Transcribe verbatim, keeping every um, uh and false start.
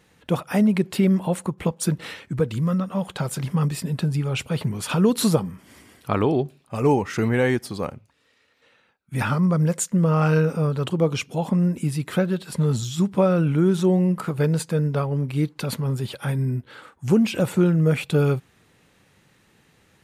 doch einige Themen aufgeploppt sind, über die man dann auch tatsächlich mal ein bisschen intensiver sprechen muss. Hallo zusammen. Hallo. Hallo, schön wieder hier zu sein. Wir haben beim letzten Mal äh, darüber gesprochen, Easy Credit ist eine super Lösung, wenn es denn darum geht, dass man sich einen Wunsch erfüllen möchte.